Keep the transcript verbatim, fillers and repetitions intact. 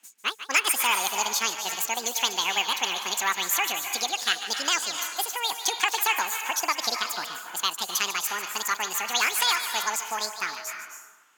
Right? Well, not necessarily if you live in China. There's a disturbing new trend there where veterinary clinics are offering surgery to give your cat Mickey Mouse ears. This is for real. Two perfect circles perched above the kitty cat's forehead. This fad has taken China by storm with clinics offering the surgery on sale for as low as forty dollars.